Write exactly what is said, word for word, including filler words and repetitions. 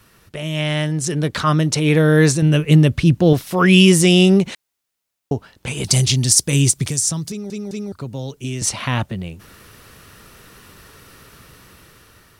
bands and the commentators and the in the people freezing. Pay attention to space because something remarkable is happening.